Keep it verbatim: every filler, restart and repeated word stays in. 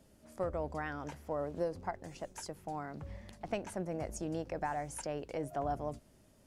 fertile ground for those partnerships to form. I think something that's unique about our state is the level of